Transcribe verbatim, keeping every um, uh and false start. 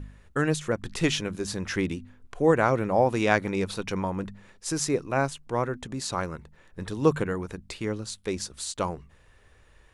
Earnest repetition of this entreaty, poured out in all the agony of such a moment, Sissy at last brought her to be silent, and to look at her with a tearless face of stone.